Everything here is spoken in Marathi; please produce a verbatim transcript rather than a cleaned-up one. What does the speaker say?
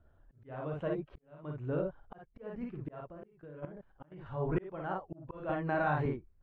व्यावसायिक खेळामधलं अत्याधिक व्यापारीकरण आणि हावरेपणा उभं आणणारा आहे.